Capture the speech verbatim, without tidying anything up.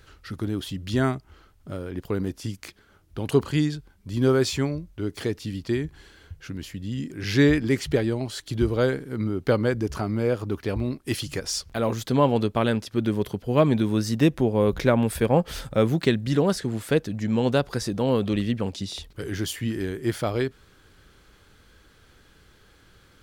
Je connais aussi bien euh, les problématiques d'entreprise, d'innovation, de créativité. Je me suis dit, j'ai l'expérience qui devrait me permettre d'être un maire de Clermont efficace. Alors justement, avant de parler un petit peu de votre programme et de vos idées pour euh, Clermont-Ferrand, euh, vous, quel bilan est-ce que vous faites du mandat précédent euh, d'Olivier Bianchi ? Je suis euh, effaré.